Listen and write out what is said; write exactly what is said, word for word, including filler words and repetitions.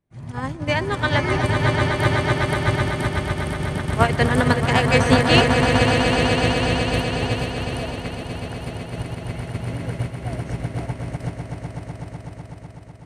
Ah, hindi anak ang laki. Oh, ito na naman kay kay Siki.